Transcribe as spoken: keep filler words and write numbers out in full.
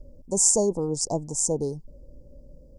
the savers of the city.